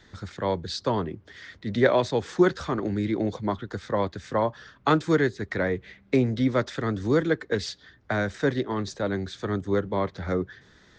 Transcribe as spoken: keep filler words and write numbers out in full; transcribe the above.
vrae bestaan nie. Die D A sal voortgaan om hierdie ongemaklike vrae te vra, antwoorde te kry en die wat verantwoordelik is uh, vir die aanstellings verantwoordbaar te hou